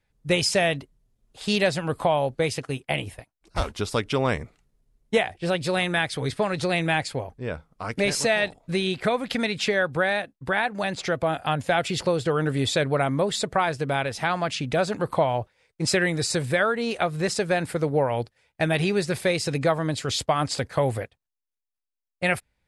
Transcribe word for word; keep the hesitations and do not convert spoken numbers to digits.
they said he doesn't recall basically anything. Oh, just like Ghislaine. Yeah, just like Ghislaine Maxwell. He's phoning Ghislaine Maxwell. Yeah, I can't They said recall. The COVID committee chair, Brad Brad Wenstrup, on, on Fauci's closed-door interview, said, what I'm most surprised about is how much he doesn't recall, considering the severity of this event for the world, and that he was the face of the government's response to COVID. In a